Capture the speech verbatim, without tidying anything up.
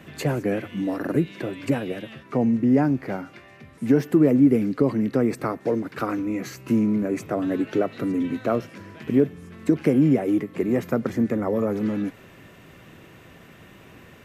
Jagger, Morrito Jagger, con Bianca. Yo estuve allí de incógnito, ahí estaba Paul McCartney, Sting, ahí estaban Eric Clapton de invitados, pero yo, yo quería ir, quería estar presente en la boda de uno de mis